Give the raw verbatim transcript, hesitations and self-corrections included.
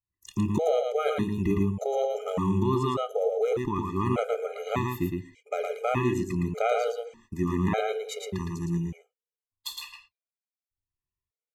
Mkoa wa Pwani ndio mkoa unaoongoza kwa uwepo wa viwanda vya malighafi mbalimbali zitumikazo viwandani nchini Tanzania.